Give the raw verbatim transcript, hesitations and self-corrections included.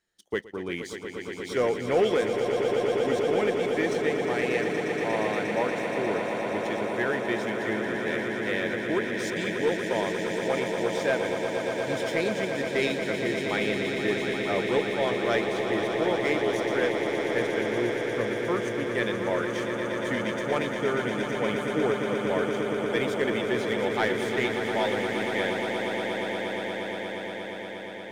quick release. So Nolan was going to be visiting Miami on March fourth, which is a very busy Tuesday. And according to Steve Wiltfong from twenty-four seven, he's changing the date of his Miami visit. Uh, Wiltfong writes his Coral Gables trip has been moved from the first weekend in March to the twenty-third and the twenty-fourth of March. Then he's going to be visiting Ohio State the following weekend.